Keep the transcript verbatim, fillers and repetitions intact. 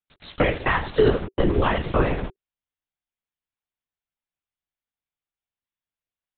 spread faster than wildfire.